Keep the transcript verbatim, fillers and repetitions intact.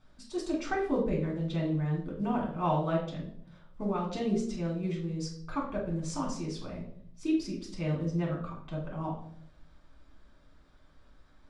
was just a trifle bigger than Jenny Wren, but not at all like Jenny. For while Jenny's tail usually is cocked up in the sauciest way, Seep Seep's tail is never cocked up at all.